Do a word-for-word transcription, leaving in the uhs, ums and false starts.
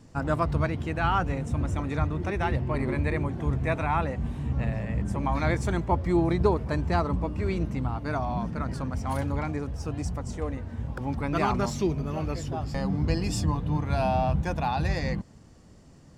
Abbiamo fatto parecchie date, insomma stiamo girando tutta l'Italia e poi riprenderemo il tour teatrale, eh, insomma una versione un po' più ridotta in teatro, un po' più intima, però, però insomma stiamo avendo grandi soddisfazioni ovunque andiamo. Da nord a sud, da nord a sud. È un bellissimo tour teatrale.